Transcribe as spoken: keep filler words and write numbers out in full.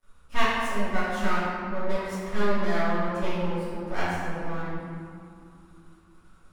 Cats in the buckshop were mixed pell-mell on the tables with a glass of wine.